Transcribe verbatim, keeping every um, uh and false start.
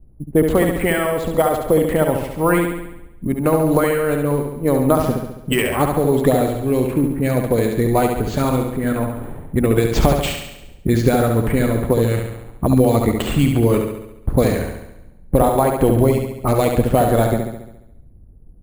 They play the piano. Some guys play the piano straight with no layer and no, you know, nothing. Yeah. I call those guys real true piano players. They like the sound of the piano. You know, their touch is that of a piano player. I'm more like a keyboard player. But I like the weight. I like the fact that I can